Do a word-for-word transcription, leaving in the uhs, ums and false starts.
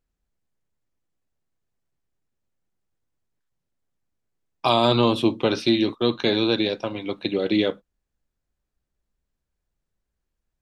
Ah, no, súper sí, yo creo que eso sería también lo que yo haría.